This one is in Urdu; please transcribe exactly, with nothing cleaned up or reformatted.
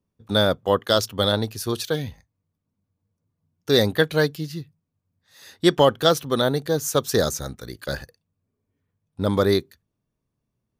اپنا پوڈ کاسٹ بنانے کی سوچ رہے ہیں تو اینکر ٹرائی کیجیے۔ یہ پوڈ کاسٹ بنانے کا سب سے آسان طریقہ ہے۔ نمبر ایک،